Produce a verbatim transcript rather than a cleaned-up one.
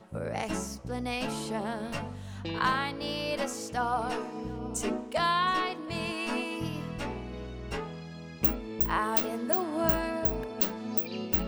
for explanation. I need a star to guide me out in the world.